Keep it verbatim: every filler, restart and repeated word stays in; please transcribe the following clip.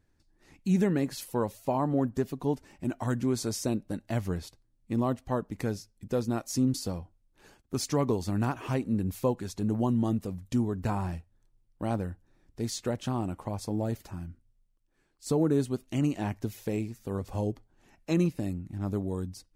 Either makes for a far more difficult and arduous ascent than Everest, in large part because it does not seem so. The struggles are not heightened and focused into one month of do or die. Rather, they stretch on across a lifetime. So it is with any act of faith or of hope, anything, in other words,